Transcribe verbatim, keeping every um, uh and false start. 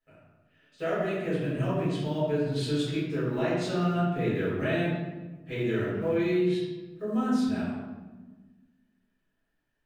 Starbank has been helping small businesses keep their lights on, pay their rent, pay their employees for months now.